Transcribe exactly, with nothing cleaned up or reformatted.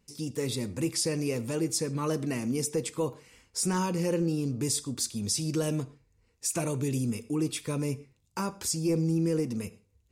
Zjistíte, že Brixen je velice malebné městečko s nádherným biskupským sídlem, starobylými uličkami a příjemnými lidmi.